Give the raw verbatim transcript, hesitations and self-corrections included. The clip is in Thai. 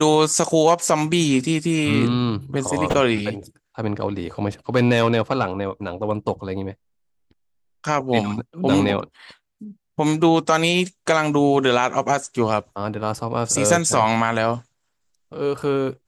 ดูสคูออฟซอมบี้ที่ที่อืมเป็นอ๋อซีรีส์เกาหลีถ้าเป็นถ้าเป็นเกาหลีเขาไม่เขาเป็นแนวแนวฝรั่งแนวหนังตะวันตกอะไรอย่างงี้ไหมครับผมเมนูผมหนังแนวผมดูตอนนี้กำลังดู The Last of Us อยู่ครับอ่า The Last of Us เออซีซั่นใช่ สองมาแล้วเออคือ